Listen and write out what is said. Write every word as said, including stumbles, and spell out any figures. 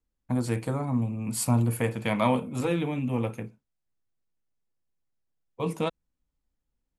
حاجة زي كده من السنة اللي فاتت يعني، أو زي اليومين دول كده. قلت